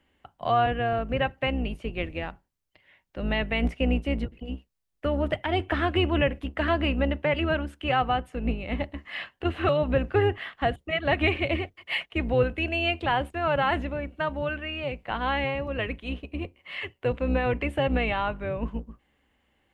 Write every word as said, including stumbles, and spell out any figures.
और अ, मेरा पेन नीचे गिर गया। तो मैं बेंच के नीचे झुकी। तो वो बोलते, अरे कहाँ गई वो लड़की, कहाँ गई, मैंने पहली बार उसकी आवाज सुनी है। तो फिर वो बिल्कुल हंसने लगे कि बोलती नहीं है क्लास में और आज वो इतना बोल रही है, कहाँ है वो लड़की। तो फिर मैं उठी, सर मैं यहाँ पे हूँ।